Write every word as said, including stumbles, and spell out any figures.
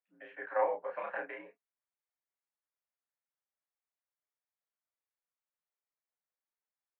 مش بيكرهوك بس هُم سلبيين.